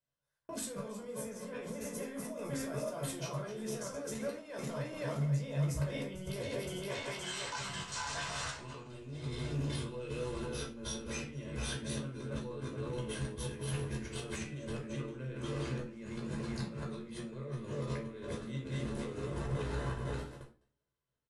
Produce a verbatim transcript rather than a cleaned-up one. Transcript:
Все это, разумеется, изъяли вместе с телефоном, кстати, там все еще хранились смс клиента. Нет, из времени нет.